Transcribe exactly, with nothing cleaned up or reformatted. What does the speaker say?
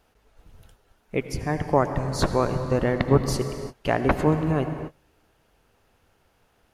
Its headquarters were in Redwood City, California.